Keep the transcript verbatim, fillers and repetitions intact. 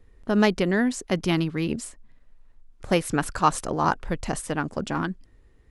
But my dinners at Danny Reeves' place must cost a lot, protested Uncle John.